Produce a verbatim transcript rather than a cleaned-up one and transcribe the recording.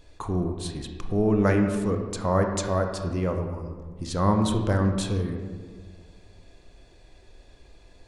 cords, his poor lame foot tied tight to the other one. His arms were bound too.